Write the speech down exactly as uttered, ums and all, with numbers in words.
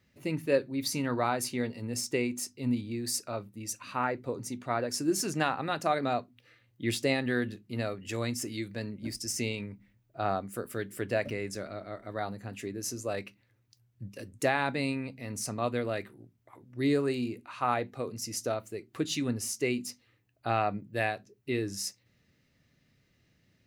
I think that we've seen a rise here in, in this state in the use of these high potency products. So this is not, I'm not talking about your standard, you know, joints that you've been used to seeing um, for, for, for decades or, or around the country. This is like dabbing and some other like really high potency stuff that puts you in a state um, that is